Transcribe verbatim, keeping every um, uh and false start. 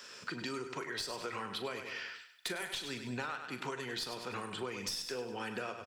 can do to put yourself in harm's way, to actually not be putting yourself in harm's way and still wind up